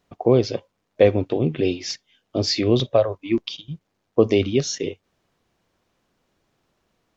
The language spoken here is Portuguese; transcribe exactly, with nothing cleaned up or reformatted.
coisa? Perguntou o inglês, ansioso para ouvir o que poderia ser.